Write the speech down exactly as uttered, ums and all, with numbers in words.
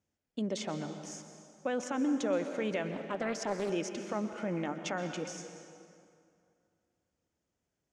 In the show notes. While some enjoy freedom, others are released from criminal charges.